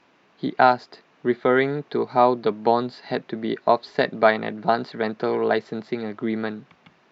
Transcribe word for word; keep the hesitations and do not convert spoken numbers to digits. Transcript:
he asked, referring to how the bonds had to be offset by an advance rental licensing agreement.